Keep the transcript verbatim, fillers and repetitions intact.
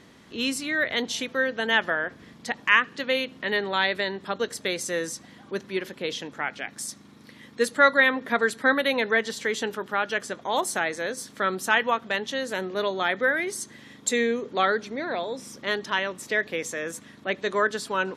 easier and cheaper than ever to activate and enliven public spaces with beautification projects. This program covers permitting and registration for projects of all sizes, from sidewalk benches and little libraries to large murals and tiled staircases, like the gorgeous one